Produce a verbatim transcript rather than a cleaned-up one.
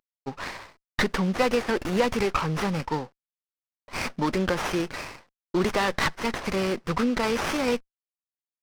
그 동작에서 이야기를 건져내고 모든 것이 우리가 갑작스레 누군가의 시야에